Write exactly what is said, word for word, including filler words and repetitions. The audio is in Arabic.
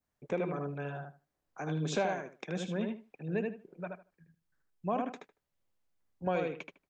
بيتكلم عن عن المساعد، كان اسمه ايه؟ كان نت لا مارك مايك